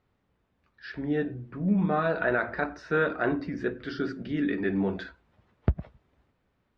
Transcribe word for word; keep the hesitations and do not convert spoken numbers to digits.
Schmier du mal einer Katze antiseptisches Gel in den Mund.